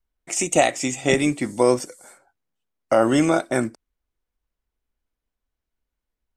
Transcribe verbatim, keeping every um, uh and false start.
Maxi taxis heading to both Arima and